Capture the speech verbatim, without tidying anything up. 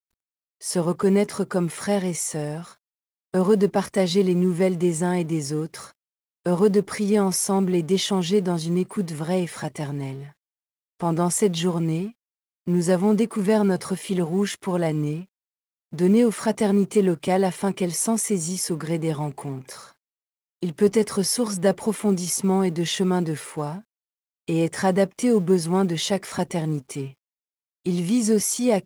Se reconnaître comme frères et sœurs, heureux de partager les nouvelles des uns et des autres, heureux de prier ensemble et d'échanger dans une écoute vraie et fraternelle. Pendant cette journée, nous avons découvert notre fil rouge pour l'année, donné aux fraternités locales afin qu'elles s'en saisissent au gré des rencontres. Il peut être source d'approfondissement et de chemin de foi, et être adapté aux besoins de chaque fraternité. Il vise aussi à